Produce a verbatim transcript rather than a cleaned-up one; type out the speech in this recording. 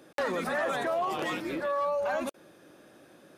Let's go, baby girl.